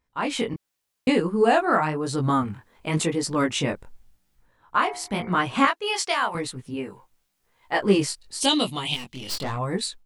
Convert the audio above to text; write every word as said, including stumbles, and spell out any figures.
"I shouldn't do whoever I was among," answered his lordship. "I've spent my happiest hours with you. At least, some of my happiest hours."